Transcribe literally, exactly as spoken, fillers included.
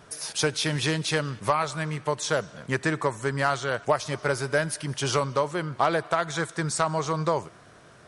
Przedsięwzięciem ważnym i potrzebnym, nie tylko w wymiarze właśnie prezydenckim czy rządowym, ale także w tym samorządowym.